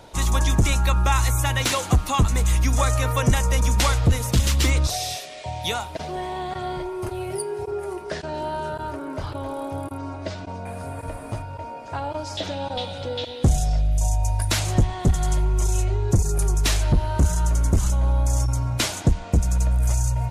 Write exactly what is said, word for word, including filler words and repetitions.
This what you think about inside of your apartment. You working for nothing, you worthless, bitch. Yeah. When you come home, I'll stop this.